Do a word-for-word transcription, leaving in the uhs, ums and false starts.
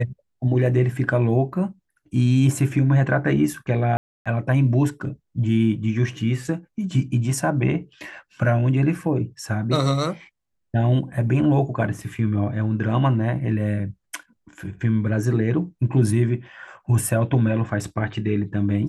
A mulher dele fica louca e esse filme retrata isso, que ela ela tá em busca de, de justiça e de, e de saber para onde ele foi, sabe? Aham. Então, é bem louco, cara, esse filme, ó. É um drama, né? Ele é fi- filme brasileiro, inclusive o Selton Mello faz parte dele também.